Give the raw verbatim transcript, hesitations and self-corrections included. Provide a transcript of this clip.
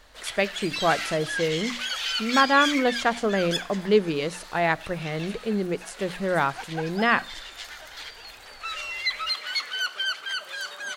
expect you quite so soon. Madame la Chatelaine oblivious, I apprehend, in the midst of her afternoon nap.